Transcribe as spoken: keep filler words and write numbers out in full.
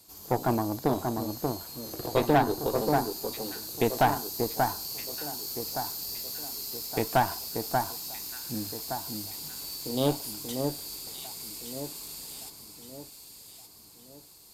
Pokamangtu, Pokamangtu, Peta, Peta, Peta, Peta, Peta, Peta, Peta, Peta, Next, next, next.